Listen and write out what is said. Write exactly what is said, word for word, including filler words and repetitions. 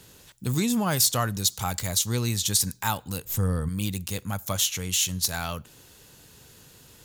The reason why I started this podcast really is just an outlet for me to get my frustrations out.